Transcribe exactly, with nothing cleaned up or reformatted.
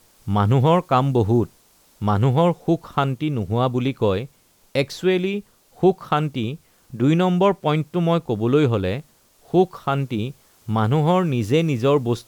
মানুহৰ কাম বহুত, মানুহৰ সুখ-শান্তি নোহোৱা বুলি কয়, একচুৱেলি সুখ-শান্তি দুই নম্বৰ পইণ্টটো মই ক'বলৈ হ'লে সুখ-শান্তি মানুহৰ নিজে নিজৰ বস্তু